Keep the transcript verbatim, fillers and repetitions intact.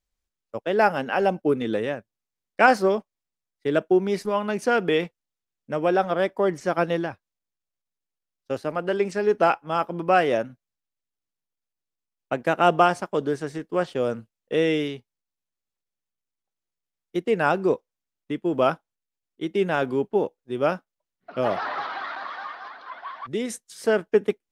So, kailangan alam po nila yan. Kaso, sila po mismo ang nagsabi na walang record sa kanila. So, sa madaling salita, mga kababayan, pagkakabasa ko doon sa sitwasyon, eh, itinago. Di po ba? Itinago po, di ba? Oh. This certificate